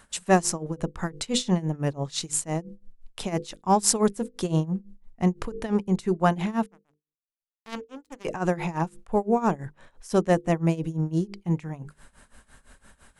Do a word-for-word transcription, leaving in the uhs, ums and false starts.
vessel with a partition in the middle, she said, catch all sorts of game, and put them into one half, and into the other half pour water, so that there may be meat and drink.